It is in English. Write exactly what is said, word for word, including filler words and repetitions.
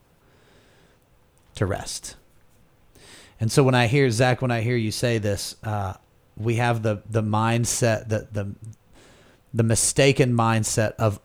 to rest. And so when I hear, Zach, when I hear you say this, uh, we have the, the mindset, that the, the mistaken mindset of